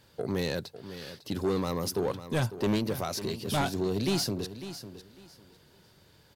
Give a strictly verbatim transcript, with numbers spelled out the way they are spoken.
med, at dit hoved er meget, meget stort. Ja. Det mente jeg faktisk ikke. Jeg synes, det hoved er ligesom det.